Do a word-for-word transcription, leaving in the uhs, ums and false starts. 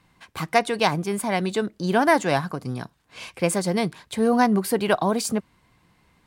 바깥쪽에 앉은 사람이 좀 일어나줘야 하거든요. 그래서 저는 조용한 목소리로 어르신을